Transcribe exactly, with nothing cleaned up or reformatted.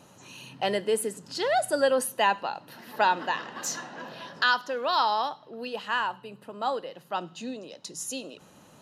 And this is just a little step up from that. After all, we have been promoted from junior to senior.